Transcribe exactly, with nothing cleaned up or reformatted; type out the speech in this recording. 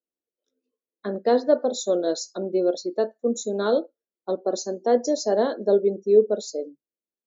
En cas de persones amb diversitat funcional, el percentatge serà del vint-i-u per cent.